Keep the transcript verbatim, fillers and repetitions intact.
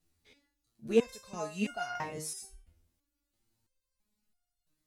we have to call you guys